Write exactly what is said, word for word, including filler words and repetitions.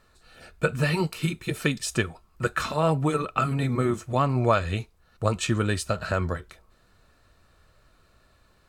But then keep your feet still. The car will only move one way once you release that handbrake.